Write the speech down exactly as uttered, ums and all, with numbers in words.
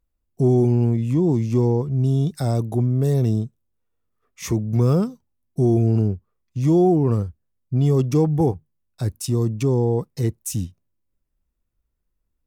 Oòrùn yóò yọ ní aago mẹ́rin, ṣùgbọ́n oòrùn yóò ràn ní Ọjọ́ Bọ̀ àti ọjọ́ Ẹtì.